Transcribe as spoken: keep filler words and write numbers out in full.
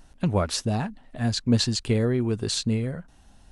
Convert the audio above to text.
"And what's that?" asked Missus Carey with a sneer.